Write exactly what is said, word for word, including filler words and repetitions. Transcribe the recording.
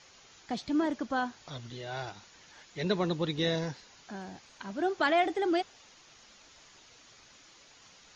கஷ்டமா இருக்குப்பா. அப்படியா? என்ன பண்ண போறீங்க? அவரும் பல இடத்துல